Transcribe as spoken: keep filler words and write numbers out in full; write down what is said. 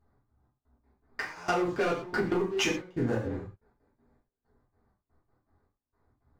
Cara, o cara toca pelo Chuck, velho.